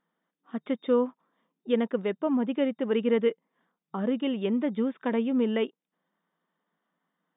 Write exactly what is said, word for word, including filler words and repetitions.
அச்சச்சோ, எனக்கு வெப்பம் அதிகரித்து வருகிறது. அருகில் எந்த ஜூஸ் கடையும் இல்லை.